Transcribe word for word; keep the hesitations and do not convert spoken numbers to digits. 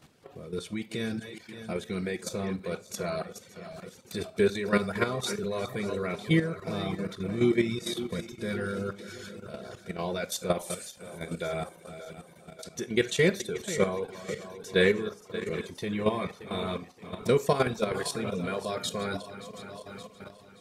uh, this weekend. I was going to make some, but uh, just busy around the house. Did a lot of things around here. Uh, went to the movies, went to dinner, uh, you know, all that stuff, and uh, uh, didn't get a chance to. So today we're going to continue on. Um, no fines, obviously, no mailbox fines.